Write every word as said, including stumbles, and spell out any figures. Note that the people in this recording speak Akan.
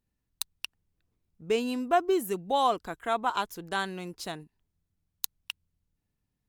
Benyimba bi dze bɔɔl kakraba ato dan no nkyɛn.